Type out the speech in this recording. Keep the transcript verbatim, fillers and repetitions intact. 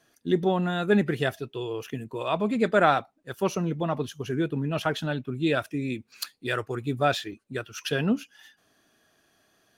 Λοιπόν, δεν υπήρχε αυτό το σκηνικό. Από εκεί και πέρα, εφόσον λοιπόν από τις είκοσι δύο του μηνός άρχισε να λειτουργεί αυτή η αεροπορική βάση για τους ξένους,